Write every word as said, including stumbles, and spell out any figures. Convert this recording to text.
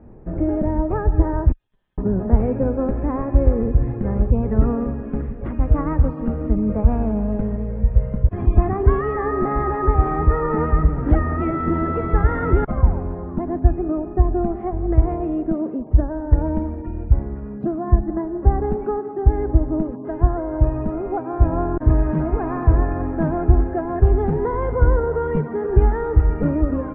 끌어와서 말도 못하는 너에게로 다가가고 싶은데 사랑이란 말함에도 느낄 수 있어요. 다가서지 못하고 헤매이고 있어. 좋아하지만 다른 곳을 보고 있어.